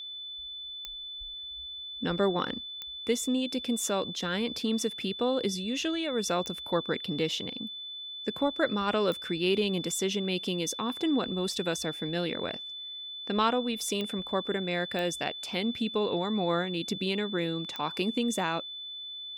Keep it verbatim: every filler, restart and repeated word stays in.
Number one, this need to consult giant teams of people is usually a result of corporate conditioning. The corporate model of creating and decision-making is often what most of us are familiar with. The model we've seen from corporate America is that ten people or more need to be in a room talking things out,